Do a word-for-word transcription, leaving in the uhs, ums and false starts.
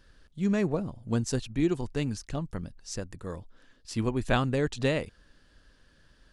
"You may well, when such beautiful things come from it," said the girl. "See what we found there today."